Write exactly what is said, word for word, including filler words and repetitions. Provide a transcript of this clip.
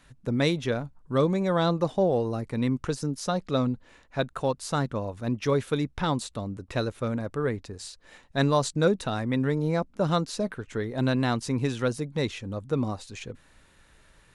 The Major, roaming around the hall like an imprisoned cyclone, had caught sight of and joyfully pounced on the telephone apparatus, and lost no time in ringing up the Hunt secretary and announcing his resignation of the mastership.